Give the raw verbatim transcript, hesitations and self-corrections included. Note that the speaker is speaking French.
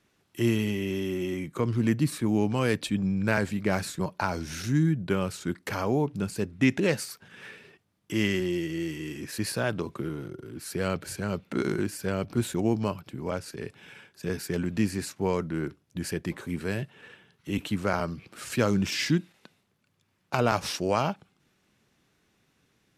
Et comme je l'ai dit, ce roman est une navigation à vue dans ce chaos, dans cette détresse. Et c'est ça, donc euh, c'est un, c'est un peu, c'est un peu ce roman, tu vois, c'est, c'est, c'est le désespoir de, de cet écrivain et qui va faire une chute à la fois